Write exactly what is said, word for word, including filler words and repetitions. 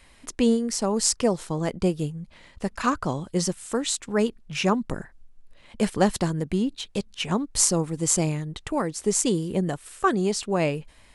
Being so skillful at digging, the cockle is a first-rate jumper. If left on the beach, it jumps over the sand towards the sea in the funniest way.